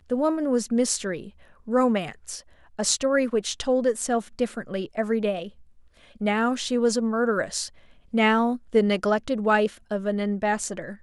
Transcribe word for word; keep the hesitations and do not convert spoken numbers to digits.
The Woman was mystery, romance, a story which told itself differently every day. Now she was a murderess, now the neglected wife of an ambassador.